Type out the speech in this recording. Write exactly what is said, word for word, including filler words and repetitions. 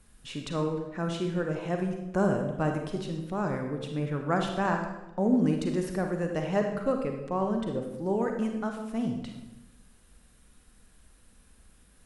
She told how she heard a heavy thud by the kitchen fire, which made her rush back, only to discover that the head cook had fallen to the floor in a faint.